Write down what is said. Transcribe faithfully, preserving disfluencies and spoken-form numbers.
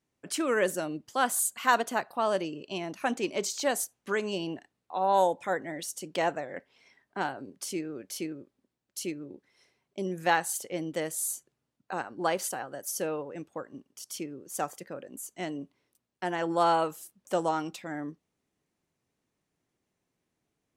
tourism plus habitat quality and hunting. It's just bringing all partners together um, to to to invest in this um, lifestyle that's so important to South Dakotans. And and I love the long-term